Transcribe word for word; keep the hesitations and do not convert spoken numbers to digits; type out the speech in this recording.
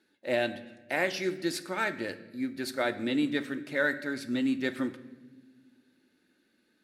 And as you've described it, you've described many different characters, many different